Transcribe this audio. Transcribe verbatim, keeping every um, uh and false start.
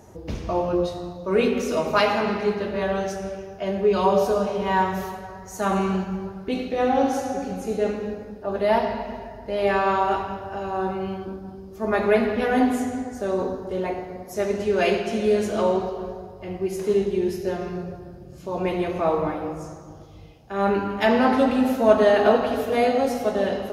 old bricks or five hundred liter barrels, and we also have some big barrels. You can see them over there. They are um, from my grandparents, so they're like seventy or eighty years old, and we still use them for many of our wines. Um, I'm not looking for the oaky flavors, for the